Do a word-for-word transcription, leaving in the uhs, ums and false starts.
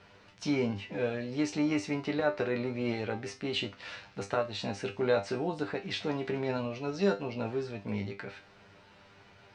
Тень. Если есть вентилятор или веер, обеспечить достаточную циркуляцию воздуха. И что непременно нужно сделать, нужно вызвать медиков.